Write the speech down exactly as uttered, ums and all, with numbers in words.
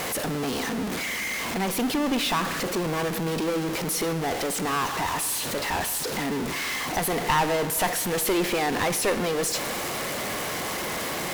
a man. And I think you will be shocked at the amount of media you consume that does not pass the test. And as an avid Sex and the City fan, I certainly was